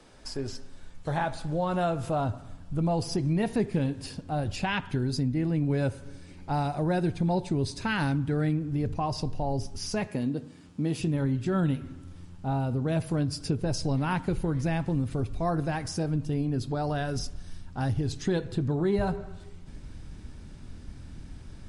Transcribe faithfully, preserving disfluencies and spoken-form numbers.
is perhaps one of uh, the most significant uh, chapters in dealing with uh, a rather tumultuous time during the Apostle Paul's second missionary journey. Uh, the reference to Thessalonica, for example, in the first part of Acts seventeen, as well as uh, his trip to Berea